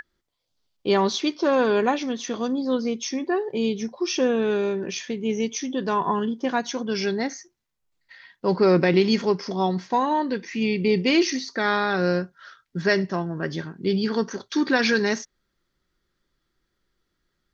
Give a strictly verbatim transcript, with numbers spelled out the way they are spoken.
Et ensuite, euh, là, je me suis remise aux études et du coup, je, je fais des études dans, en littérature de jeunesse. Donc, euh, bah, les livres pour enfants, depuis bébé jusqu'à euh, vingt ans, on va dire. Les livres pour toute la jeunesse.